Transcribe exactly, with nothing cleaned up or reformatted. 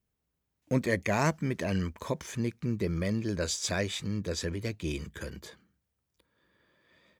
Und er gab mit einem Kopfnicken dem Mändel das Zeichen, dass er wieder gehen könnt.